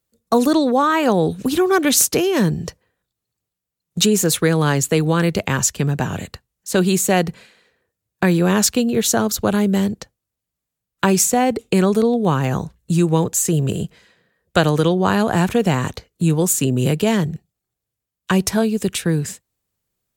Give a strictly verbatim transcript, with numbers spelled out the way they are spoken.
a little while. We don't understand." Jesus realized they wanted to ask him about it. So he said, "Are you asking yourselves what I meant? I said, in a little while, you won't see me, but a little while after that, you will see me again. I tell you the truth.